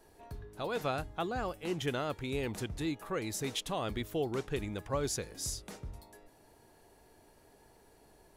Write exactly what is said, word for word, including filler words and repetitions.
However, allow engine R P M to decrease each time before repeating the process.